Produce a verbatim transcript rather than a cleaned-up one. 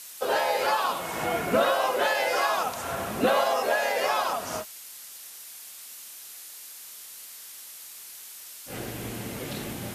Layoffs! No layoffs! No layoffs!